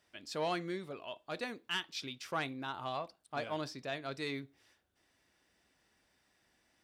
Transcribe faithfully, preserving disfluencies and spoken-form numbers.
So I move a lot. I don't actually train that hard. I yeah. honestly don't. I do